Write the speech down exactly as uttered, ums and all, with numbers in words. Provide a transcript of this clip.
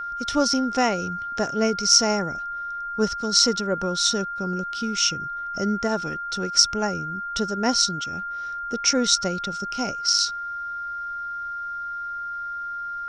It was in vain that Lady Sarah, with considerable circumlocution, endeavoured to explain to the messenger the true state of the case.